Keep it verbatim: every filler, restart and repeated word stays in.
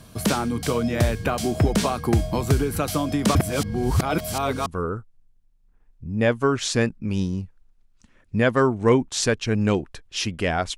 Stanu to nie tabu, chłopaku. Ozyrysa sąd i Never, never sent me, never wrote such a note, she gasped.